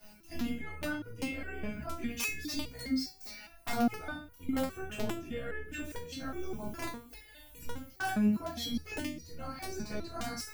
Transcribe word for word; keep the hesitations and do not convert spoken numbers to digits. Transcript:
and give you a map of the area and help you to choose teammates. After that, you go for a tour of the area, which will finish our little module. If you have any questions, please do not hesitate to ask.